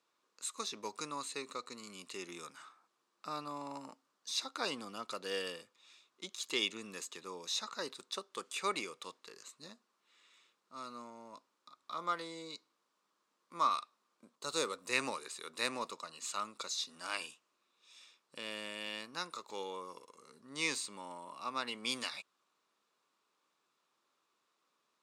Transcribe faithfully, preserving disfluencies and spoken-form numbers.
少し僕の性格に似ているような、あの社会の中で生きているんですけど、社会とちょっと距離をとってですね、あのあまりまあ例えばデモですよ、デモとかに参加しない、えー、なんかこうニュースもあまり見ない、